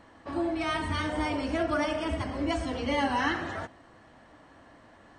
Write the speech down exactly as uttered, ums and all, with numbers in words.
Cumbia, salsa, y me dijeron por ahí que hasta cumbia sonidera, ¿verdad?